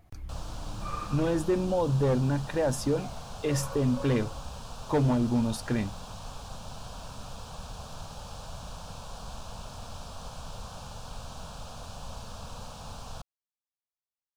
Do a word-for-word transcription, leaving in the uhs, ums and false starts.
No es de moderna creación este empleo, como algunos creen.